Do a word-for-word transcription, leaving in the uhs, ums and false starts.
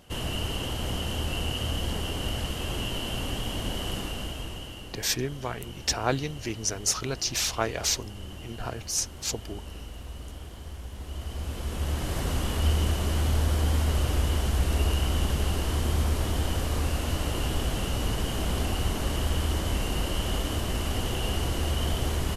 Der Film war in Italien wegen seines relativ frei erfundenen Inhalts verboten.